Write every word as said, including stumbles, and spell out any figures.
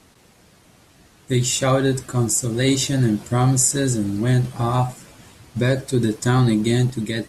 They shouted consolation and promises and went off back to the town again to get